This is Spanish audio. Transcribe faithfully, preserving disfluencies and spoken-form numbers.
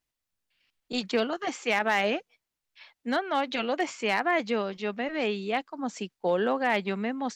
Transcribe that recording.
Y yo lo deseaba, ¿eh? No, no, yo lo deseaba, yo yo me veía como psicóloga, yo me